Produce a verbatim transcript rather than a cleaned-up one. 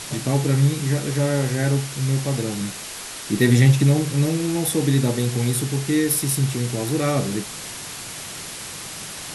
e tal, pra mim já, já, já era o meu padrão, né? E teve gente que não, não, não soube lidar bem com isso porque se sentiu enclausurado.